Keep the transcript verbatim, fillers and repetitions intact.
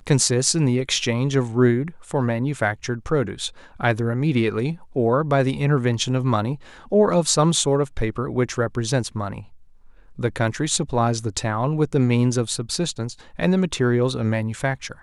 consists in the exchange of rude for manufactured produce, either immediately or by the intervention of money or of some sort of paper which represents money. The country supplies the town with the means of subsistence and the materials of manufacture.